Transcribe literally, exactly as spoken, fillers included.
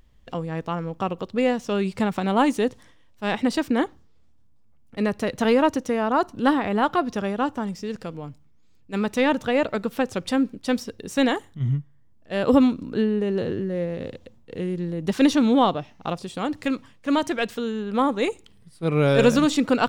أو يعني طالما من القارة القطبية so you kind of analyze it. فإحنا شفنا إن تغيرات التيارات لها علاقة بتغيرات ثاني أكسيد الكربون. لما التيار تغير عقب فترة بكم كم سنة وهم الديفينيشن مو واضح، عرفت شلون؟ كل كل ما تبعد في الماضي الريزولوشن يكون